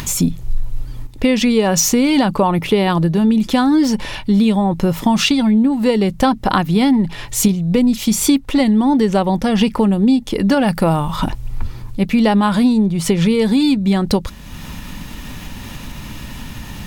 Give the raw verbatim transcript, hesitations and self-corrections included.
Si. P J A C, l'accord nucléaire de deux mille quinze, l'Iran peut franchir une nouvelle étape à Vienne s'il bénéficie pleinement des avantages économiques de l'accord. Et puis la marine du C G R I, bientôt